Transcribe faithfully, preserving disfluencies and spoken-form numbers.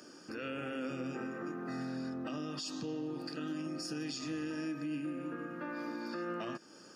Aż po krańce ziemi.